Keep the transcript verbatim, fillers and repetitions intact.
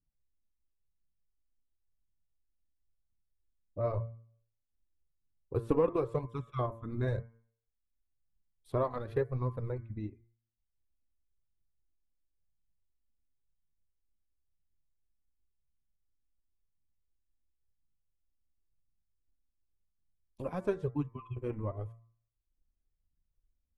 اه، بس برضه عصام صاصا فنان. بصراحة أنا شايف إن هو فنان كبير. وحسن شاكوش برضه حلو على فكرة.